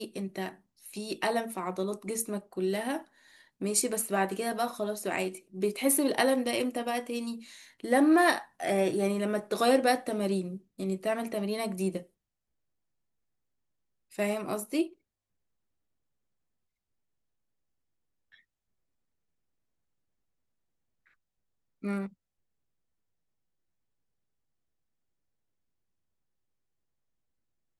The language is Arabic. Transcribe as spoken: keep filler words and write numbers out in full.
انت في ألم في عضلات جسمك كلها. ماشي، بس بعد كده بقى خلاص عادي. بتحس بالألم ده امتى بقى تاني؟ لما آه يعني لما تغير بقى التمارين، يعني تعمل تمرينة جديدة. فاهم قصدي؟ مم.